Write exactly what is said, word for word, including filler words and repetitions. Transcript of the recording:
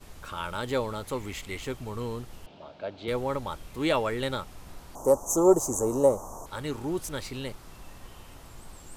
खाणा जेवणाचो विश्लेशक म्हणून म्हाका जेवण मात्तूय आवडलें ना. तें चड शिजयल्लें आनी रूच नाशिल्लें.